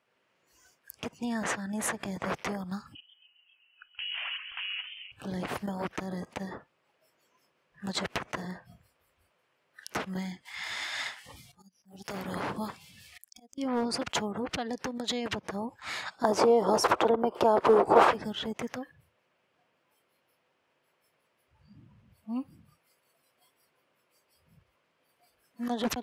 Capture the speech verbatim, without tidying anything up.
कितनी आसानी से कह देती हो ना, लाइफ में होता रहता है, मुझे पता है। तुम्हें बहुत दर्द हो रहा होगा। कहती वो सब छोड़ो, पहले तुम मुझे ये बताओ, आज ये हॉस्पिटल में क्या बेवकूफ़ी कर रही थी तुम? मुझे पता